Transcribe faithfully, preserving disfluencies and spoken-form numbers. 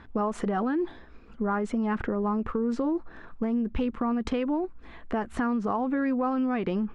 Well, said Ellen, rising after a long perusal, laying the paper on the table, that sounds all very well in writing,